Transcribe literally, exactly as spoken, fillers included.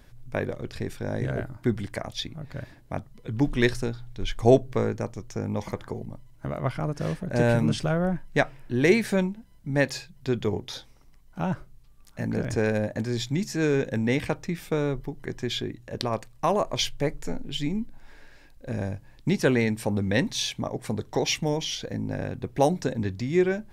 bij de uitgeverij ja, ja. op publicatie. Okay. Maar het, het boek ligt er, dus ik hoop uh, dat het uh, nog gaat komen. En waar, waar gaat het over? Tipje um, van de sluier? Ja, leven met de dood. Ah, en, okay. het, uh, en het is niet uh, een negatief uh, boek. Het, is, uh, het laat alle aspecten zien. Uh, niet alleen van de mens, maar ook van de kosmos en uh, de planten en de dieren.